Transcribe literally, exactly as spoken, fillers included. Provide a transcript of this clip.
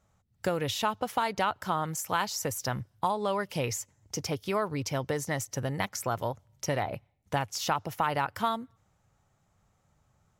Go to shopify.com slash system, all lowercase, to take your retail business to the next level today. That's shopify dot com.